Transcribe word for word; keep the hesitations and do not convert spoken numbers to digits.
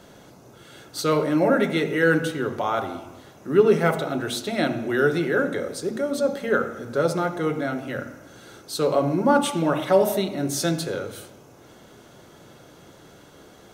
So in order to get air into your body, you really have to understand where the air goes. It goes up here. It does not go down here. So a much more healthy incentive